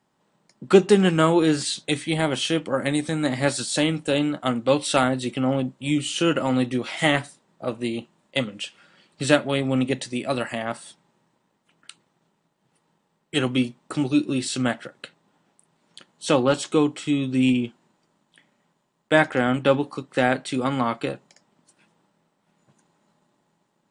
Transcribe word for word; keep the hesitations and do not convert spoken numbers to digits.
Good thing to know is if you have a ship or anything that has the same thing on both sides, you can only you should only do half of the image, because that way when you get to the other half, it'll be completely symmetric. So let's go to the background, double click that to unlock it.